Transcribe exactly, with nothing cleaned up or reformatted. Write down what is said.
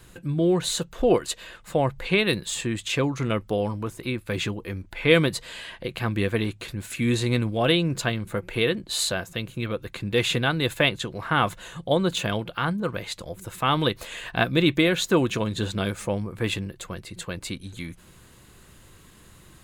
more support for parents whose children are born with a visual impairment. It can be a very confusing and worrying time for parents, uh, thinking about the condition and the effect it will have on the child and the rest of the family. Uh, Mary Bairstow joins us now from Vision twenty twenty U K.